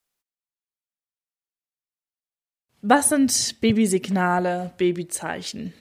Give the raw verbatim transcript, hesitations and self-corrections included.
Was sind Babysignale, Babyzeichen?